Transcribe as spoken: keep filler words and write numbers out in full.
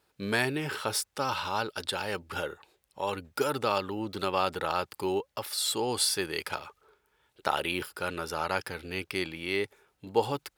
میں نے خستہ حال عجائب گھر اور گرد آلود نوادرات کو افسوس سے دیکھا، تاریخ کا نظارہ کرنے کے لیے بہت